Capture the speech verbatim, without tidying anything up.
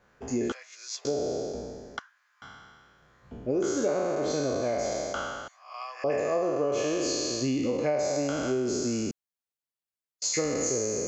Now this is about one hundred percent opacity. Like other brushes, the opacity is the strength setting.